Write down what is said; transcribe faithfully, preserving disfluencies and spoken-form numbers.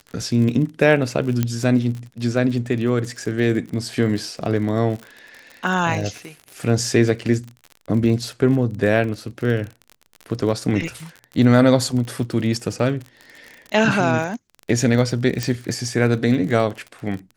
assim, interno, sabe? Do design de, design de interiores que você vê nos filmes alemão, Ai, é, sim. francês, aqueles ambientes super modernos, super. Puta, eu gosto muito. Sim. E não é um negócio muito futurista, sabe? Enfim, Aham. esse negócio é bem, esse, esse seriado é bem legal, tipo.